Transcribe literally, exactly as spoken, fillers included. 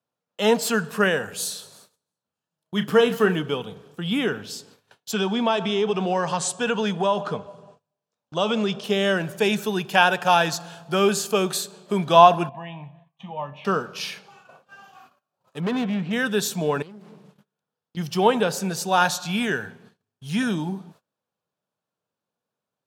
answered prayers. We prayed for a new building for years so that we might be able to more hospitably welcome, lovingly care, and faithfully catechize those folks whom God would bring to our church. And many of you here this morning, you've joined us in this last year. You